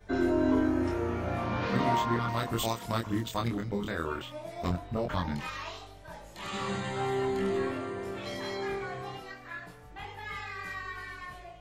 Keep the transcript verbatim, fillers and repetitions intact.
Previously on Microsoft Mike reads funny Windows errors. Uh, no comment.